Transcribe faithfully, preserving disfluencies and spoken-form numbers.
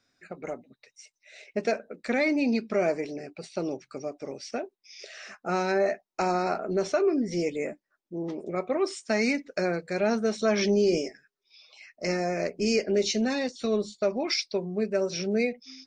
их обработать. Это крайне неправильная постановка вопроса. А, а на самом деле вопрос стоит гораздо сложнее. И начинается он с того, что мы должны